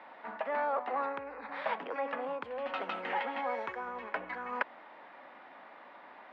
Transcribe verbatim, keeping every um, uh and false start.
The one, you make me drip and you make me wanna come, come.